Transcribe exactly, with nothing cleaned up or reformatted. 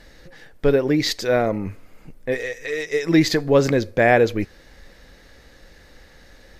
but at least um, at least it wasn't as bad as we.